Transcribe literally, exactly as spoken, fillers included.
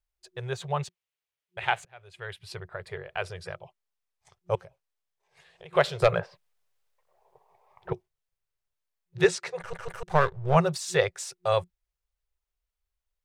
in this one, it has to have this very specific criteria as an example. Okay. Any questions on this? Cool. This concludes part one of six of